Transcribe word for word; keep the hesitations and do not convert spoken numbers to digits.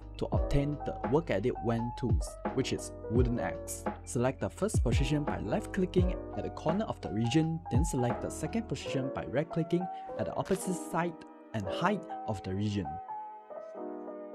to obtain the Work Edit When tools, which is wooden X. Select the first position by left-clicking at the corner of the region, then select the second position by right-clicking at the opposite side and height of the region.